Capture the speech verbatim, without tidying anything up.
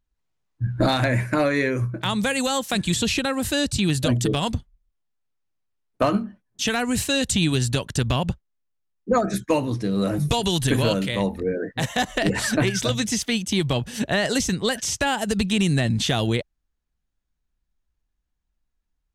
Hi, how are you? I'm very well, thank you. So should I refer to you as Doctor Bob? Pardon? Should I refer to you as Doctor Bob? No, just Bob will do that. Bob will do, okay. Bob, really. It's lovely to speak to you, Bob. Uh, listen, let's start at the beginning then, shall we?